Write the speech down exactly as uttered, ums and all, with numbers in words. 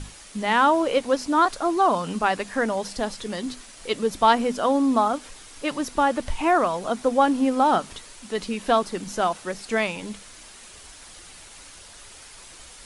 Now it was not alone by the colonel's testament, it was by his own love, it was by the peril of the one he loved, that he felt himself restrained.